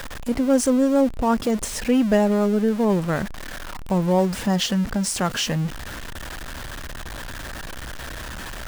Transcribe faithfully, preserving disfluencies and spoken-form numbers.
It was a little pocket three-barrel revolver of old-fashioned construction.